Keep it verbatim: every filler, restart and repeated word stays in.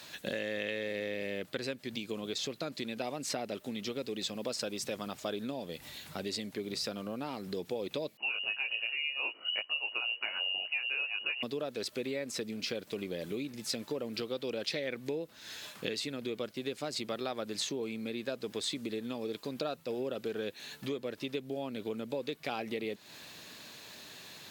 Eh, per esempio dicono che soltanto in età avanzata alcuni giocatori sono passati, Stefano, a fare il nove, ad esempio Cristiano Ronaldo, poi Totti, maturata esperienze di un certo livello. Yildiz è ancora un giocatore acerbo, eh, sino a due partite fa si parlava del suo immeritato possibile rinnovo del contratto, ora per due partite buone con Bodo e Cagliari